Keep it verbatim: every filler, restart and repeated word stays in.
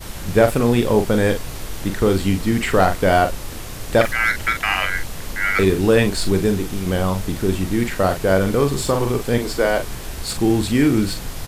definitely open it because you do track that. Definitely links within the email because you do track that, and those are some of the things that schools use